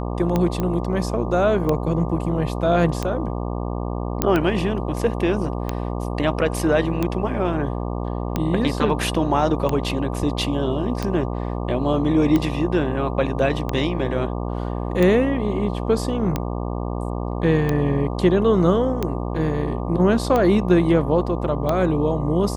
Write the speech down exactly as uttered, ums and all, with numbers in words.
ter uma rotina muito mais saudável, acorda um pouquinho mais tarde, sabe? Não, imagino, com certeza. Você tem a praticidade muito maior, né? Pra quem Isso. estava acostumado com a rotina que você tinha antes, né? É uma melhoria de vida, é uma qualidade bem melhor. É, e, e tipo assim, é, querendo ou não, é, não é só a ida e a volta ao trabalho, o almoço,